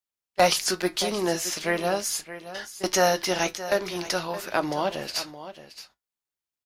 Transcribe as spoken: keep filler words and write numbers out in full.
Gleich zu Beginn des Thrillers wird er direkt beim Hinterhof ermordet.